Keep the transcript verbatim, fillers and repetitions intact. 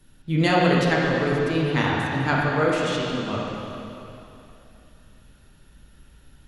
You know what a temper Ruth Dean has and how ferocious she can look.